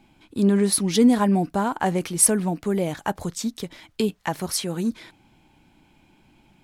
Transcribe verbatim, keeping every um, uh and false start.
Ils ne le sont généralement pas avec les solvants polaires aprotiques et, a fortiori,